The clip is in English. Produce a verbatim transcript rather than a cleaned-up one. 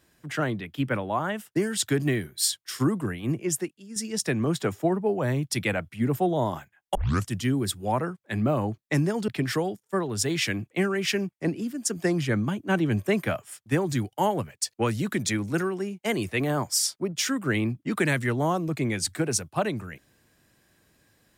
Trying to keep it alive? There's good news. TruGreen is the easiest and most affordable way to get a beautiful lawn. All you have to do is water and mow, and they'll do control, fertilization, aeration, and even some things you might not even think of. They'll do all of it, while you can do literally anything else. With TruGreen, you can have your lawn looking as good as a putting green.